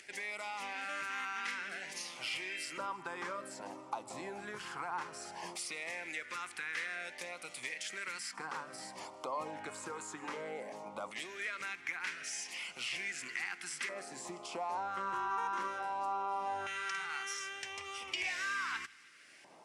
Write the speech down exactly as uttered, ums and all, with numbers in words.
Жизнь нам дается один лишь раз. Все мне повторяют этот вечный рассказ. Только все сильнее давлю я на газ. Жизнь — это здесь и сейчас.